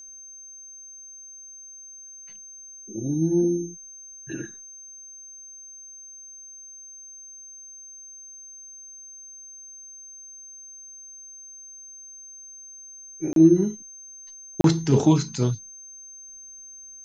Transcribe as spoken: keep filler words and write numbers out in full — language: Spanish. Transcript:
Mm, mm, justo, justo.